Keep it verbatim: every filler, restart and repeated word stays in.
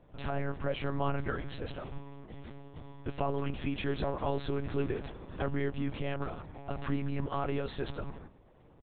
Tire pressure monitoring system. The following features are also included: a rear view camera, a premium audio system,